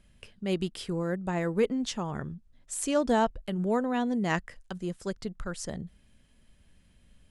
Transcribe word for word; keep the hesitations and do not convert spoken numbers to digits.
may be cured by a written charm, sealed up and worn around the neck of the afflicted person.